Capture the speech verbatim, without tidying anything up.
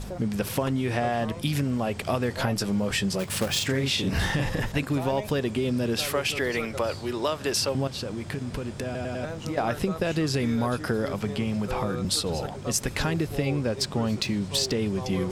maybe the fun you had, even like other kinds of emotions like frustration. I think we've all played a game that is frustrating, but we loved it so much that we couldn't put it down. Yeah, I think that is a marker of a game with heart and soul. It's the kind of thing that's going to stay with you